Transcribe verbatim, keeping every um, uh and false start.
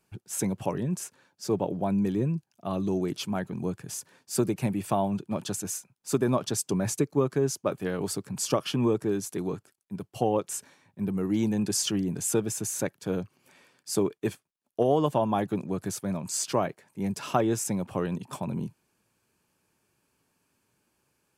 Singaporeans, so about one million are low-wage migrant workers. So they can be found not just as, so they're not just domestic workers, but they're also construction workers. They work in the ports, in the marine industry, in the services sector. So if all of our migrant workers went on strike, the entire Singaporean economy